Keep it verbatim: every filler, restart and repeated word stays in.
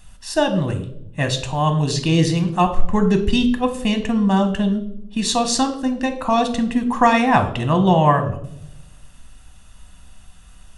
Suddenly, as Tom was gazing up toward the peak of Phantom Mountain, he saw something that caused him to cry out in alarm.